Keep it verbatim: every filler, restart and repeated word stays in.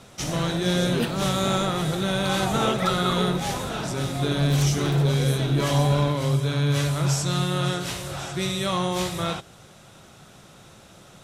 مایه اهل حقم زنده شده یاد حسن بیامد